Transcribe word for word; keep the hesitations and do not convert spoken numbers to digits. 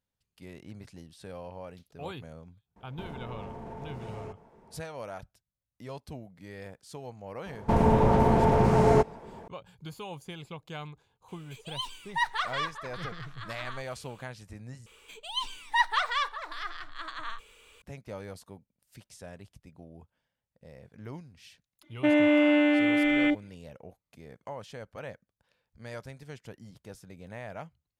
i mitt liv, så jag har inte Oj. varit med om. Ja, nu vill jag höra. Nu vill jag höra. Så här var det att jag tog eh, sovmorgon ju. Du sov till klockan sju trettio. Ja, just det. Jag tog... Nej, men jag sov kanske till nio. Tänkte jag att jag ska fixa en riktigt god eh, lunch. Just det. Så då skulle jag gå ner och eh, ja, köpa det. Men jag tänkte först ta Ica så ligger nära.